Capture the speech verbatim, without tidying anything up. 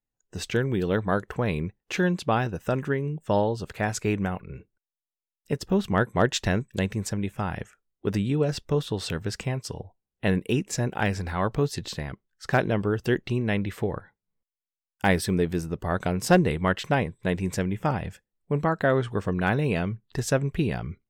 The stern-wheeler, Mark Twain, churns by the thundering falls of Cascade Mountain. It's postmarked March tenth, nineteen seventy-five, with the U S Postal Service cancel, and an eight cent Eisenhower postage stamp, Scott number thirteen ninety-four. I assume they visited the park on Sunday, March ninth, nineteen seventy-five, when park hours were from nine a.m. to seven p.m.